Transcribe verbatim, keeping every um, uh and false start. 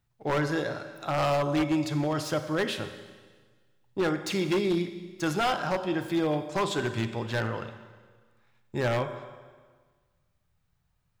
Or is it uh, leading to more separation? You know, T V does not help you to feel closer to people generally. You know,